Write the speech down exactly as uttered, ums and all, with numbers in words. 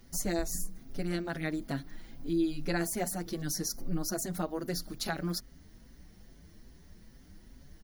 Gracias, querida Margarita, y gracias a quienes nos, nos hacen favor de escucharnos.